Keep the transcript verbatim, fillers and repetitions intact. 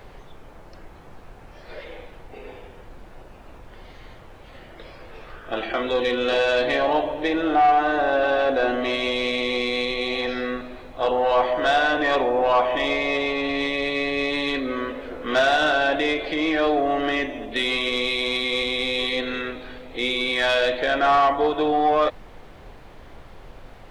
الحمد لله رب العالمين الرحمن الرحيم مالك يوم الدين إياك نعبد و